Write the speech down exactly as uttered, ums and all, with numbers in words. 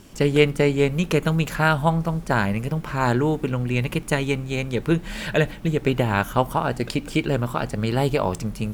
ใจเย็นใจเย็นนี่แกต้องมีค่าห้องต้องจ่ายนี่แกต้องพาลูกไปโรงเรียนนะแกใจเย็นๆอย่าเพิ่งอะไรแล้วอย่าไปด่าเขาเขาอาจจะคิดคิดอะไรมาเขาอาจจะไม่ไล่แกออกจริงๆ